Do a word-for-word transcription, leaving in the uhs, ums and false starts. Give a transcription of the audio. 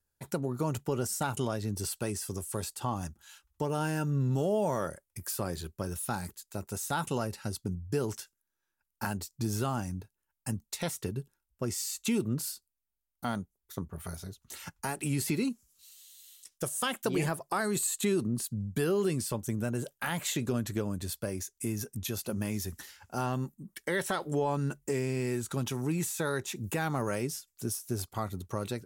that we're going to put a satellite into space for the first time. But I am more excited by the fact that the satellite has been built and designed and tested by students and some professors at U C D. The fact that yeah. we have Irish students building something that is actually going to go into space is just amazing. Um, Earth at One is going to research gamma rays. This, this is part of the project.